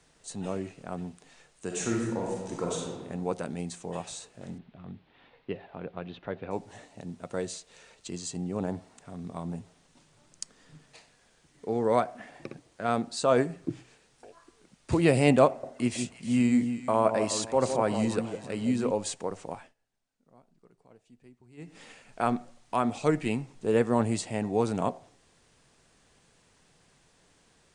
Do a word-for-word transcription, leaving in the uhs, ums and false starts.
to know um, the truth of the gospel and what that means for us. And um, yeah, I, I just pray for help, and I praise Jesus in your name. Um, amen. All right. Um, so, put your hand up if you are a Spotify user, a user of Spotify. Right, we've got quite a few people here. Um, I'm hoping that everyone whose hand wasn't up